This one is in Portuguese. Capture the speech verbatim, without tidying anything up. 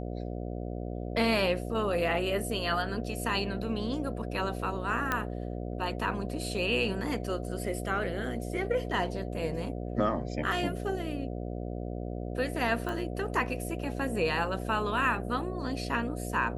É, foi. Aí, assim, ela não quis sair no domingo porque ela falou: ah, vai estar muito cheio, né? Todos os restaurantes. E é verdade até, né? Não, Aí eu cem por cento. falei: pois é, eu falei: então tá, o que que você quer fazer? Aí ela falou: ah, vamos lanchar no sábado.